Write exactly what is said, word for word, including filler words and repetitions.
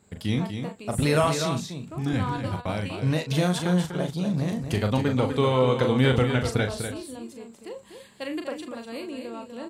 Εκεί. Θα πληρώσει. Ναι, ναι, θα πάρει. Ναι, δυόμισι χρόνια φυλακή, ναι. Και εκατόν πενήντα οκτώ εκατομμύρια πρέπει να επιστρέψει. ரெண்டு பச்சை மிளகாயை நீல வாக்குல